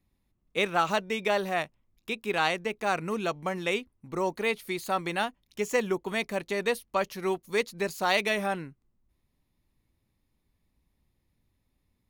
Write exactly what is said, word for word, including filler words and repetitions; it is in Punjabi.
ਇਹ ਰਾਹਤ ਦੀ ਗੱਲ ਹੈ ਕਿ ਕਿਰਾਏ ਦੇ ਘਰ ਨੂੰ ਲੱਭਣ ਲਈ ਬ੍ਰੋਕਰੇਜ ਫੀਸਾਂ ਬਿਨਾਂ ਕਿਸੇ ਲੁਕਵੇਂ ਖਰਚੇ ਦੇ ਸਪੱਸ਼ਟ ਰੂਪ ਵਿੱਚ ਦਰਸਾਏ ਗਏ ਹਨ।